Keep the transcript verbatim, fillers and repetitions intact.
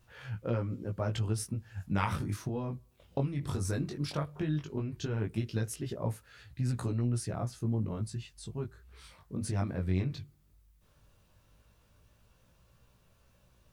ähm, bei Touristen nach wie vor omnipräsent im Stadtbild und äh, geht letztlich auf diese Gründung des Jahres fünfundneunzig zurück. Und Sie haben erwähnt,